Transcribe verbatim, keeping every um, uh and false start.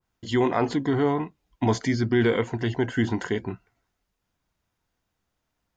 Religion anzugehören, muss diese Bilder öffentlich mit Füßen treten.